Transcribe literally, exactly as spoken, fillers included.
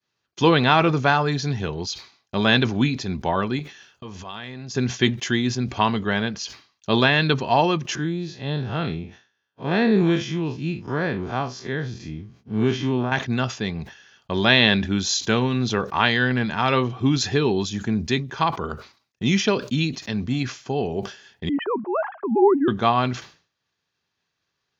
Flowing out of the valleys and hills, a land of wheat and barley, of vines and fig trees and pomegranates, a land of olive trees and honey, a land in which you will eat bread without scarcity, in which you will lack nothing, a land whose stones are iron and out of whose hills you can dig copper, and you shall eat and be full, and you shall know the Lord your God